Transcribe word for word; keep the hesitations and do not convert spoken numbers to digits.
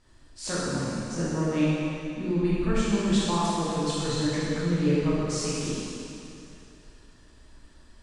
"Certainly," said Romaine. "You will be personally responsible for this prisoner to the Committee of Public Safety."